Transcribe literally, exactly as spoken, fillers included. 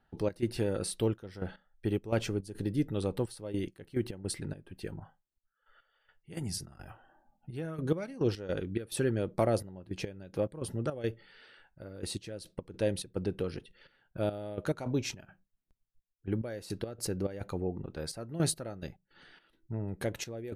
платить столько же, переплачивать за кредит, но зато в своей. Какие у тебя мысли на эту тему? Я не знаю. Я говорил уже, я все время по-разному отвечаю на этот вопрос. Ну давай сейчас попытаемся подытожить. Как обычно, любая ситуация двояко вогнутая. С одной стороны, как человек